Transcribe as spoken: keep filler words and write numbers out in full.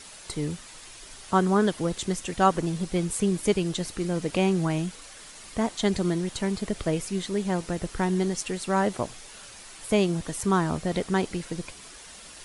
two, on one of which Mister Daubeny had been seen sitting just below the gangway, that gentleman returned to the place usually held by the Prime Minister's rival, saying with a smile that it might be for the